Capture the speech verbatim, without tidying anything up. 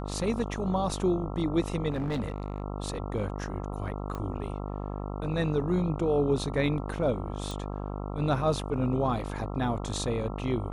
"Say that your master will be with him in a minute," said Gertrude quite coolly, and then the room door was again closed, and the husband and wife had now to say adieu.